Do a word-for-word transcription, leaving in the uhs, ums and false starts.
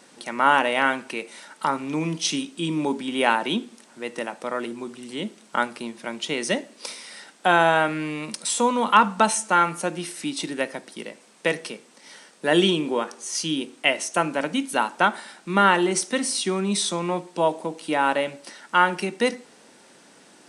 chiamare anche annunci immobiliari, avete la parola immobilier anche in francese, um, sono abbastanza difficili da capire. Perché? La lingua sì è standardizzata, ma le espressioni sono poco chiare, anche perché